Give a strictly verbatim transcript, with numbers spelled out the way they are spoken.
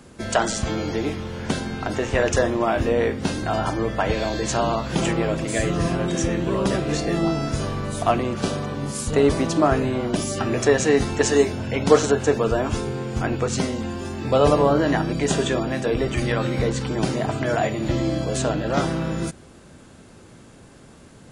chances दिनुहुन्थ्यो कि अनि त्यतिखेर चाहिँ अनि उहाँहरूले हाम्रो भाइहरू आउँदैछ जुनियर अग्ली गाई भनेर त्यसरी बोलाउँदै हाम्रो स्टेजमा अनि त्यही बिचमा अनि हामीले चाहिँ यसै त्यसरी एक वर्ष जति चाहिँ बजायौँ अनि पछि बजाउँदा बजाउँदै अनि हामीले के सोच्यौँ भने जहिले जुनियर अग्ली गाई किन्यो भने आफ्नो एउटा आइडेन्टिटी हुनुपर्छ भनेर